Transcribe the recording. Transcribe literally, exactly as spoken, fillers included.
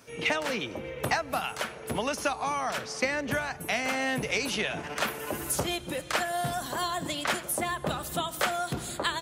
Kelly, Eva, Melissa R, Sandra, and Asia. Typical Hollywood type of